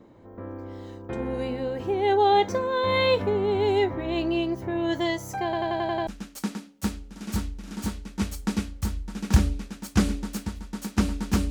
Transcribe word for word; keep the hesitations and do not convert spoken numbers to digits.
Do you hear what I hear ringing through the sky?